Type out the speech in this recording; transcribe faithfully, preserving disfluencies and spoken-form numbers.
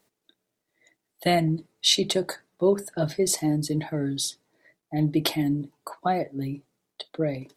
Then she took both of his hands in hers and began quietly to pray.